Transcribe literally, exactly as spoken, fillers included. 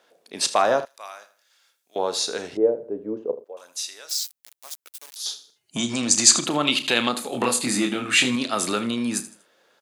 inspired by was uh, here the use of volunteers in hospitals. Jedním z diskutovaných témat v oblasti zjednodušení a zlevnění